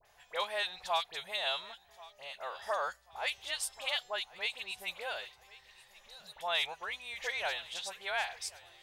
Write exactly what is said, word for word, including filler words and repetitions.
Go ahead and talk to him, and, or her. I just can't, like, make anything good. Plane, we're bringing you trade items just like you asked.